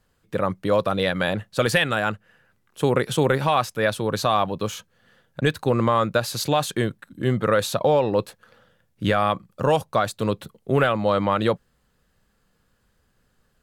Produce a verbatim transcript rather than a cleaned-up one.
ramppi Otaniemeen. Se oli sen ajan suuri, suuri haaste ja suuri saavutus. Nyt kun mä oon tässä slash-ympyröissä ollut ja rohkaistunut unelmoimaan jo